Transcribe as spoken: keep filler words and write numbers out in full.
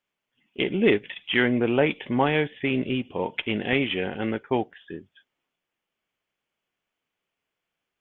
It lived during the Late Miocene epoch in Asia and the Caucasus.